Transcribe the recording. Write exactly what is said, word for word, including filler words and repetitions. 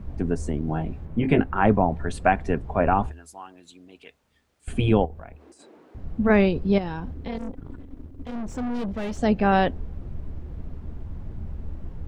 the same way. You can eyeball perspective quite often as long as you make it feel right. Right, yeah. And and some of the advice I got